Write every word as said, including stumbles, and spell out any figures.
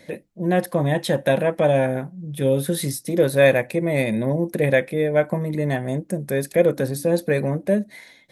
una comida chatarra para yo subsistir, o sea, ¿era que me nutre? ¿Era que va con mi lineamiento? Entonces, claro, te haces estas preguntas